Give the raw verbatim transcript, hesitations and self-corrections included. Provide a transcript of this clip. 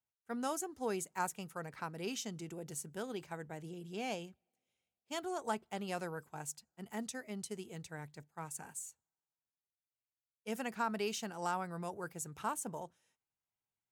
From those employees asking for an accommodation due to a disability covered by the A D A, handle it like any other request and enter into the interactive process. If an accommodation allowing remote work is impossible,